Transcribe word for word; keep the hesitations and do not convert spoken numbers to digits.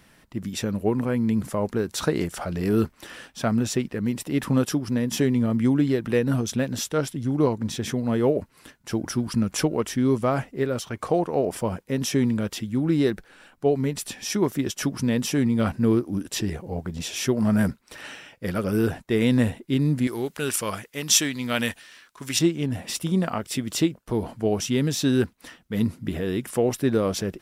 Det viser en rundringning, fagbladet tre F har lavet. Samlet set er mindst hundrede tusind ansøgninger om julehjælp landet hos landets største juleorganisationer i år. to tusind og toogtyve var ellers rekordår for ansøgninger til julehjælp, hvor mindst syvogfirs tusind ansøgninger nåede ud til organisationerne. Allerede dagene inden vi åbnede for ansøgningerne, kunne vi se en stigende aktivitet på vores hjemmeside, men vi havde ikke forestillet os, at